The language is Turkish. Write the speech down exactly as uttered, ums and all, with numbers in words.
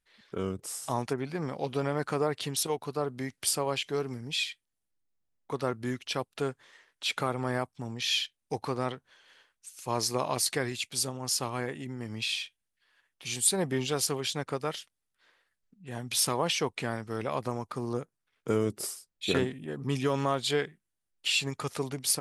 Evet. Anlatabildim mi? O döneme kadar kimse o kadar büyük bir savaş görmemiş. O kadar büyük çapta çıkarma yapmamış. O kadar fazla asker hiçbir zaman sahaya inmemiş. Düşünsene Birinci Dünya Savaşı'na kadar yani bir savaş yok yani böyle adam akıllı Evet. Yani şey, milyonlarca kişinin katıldığı bir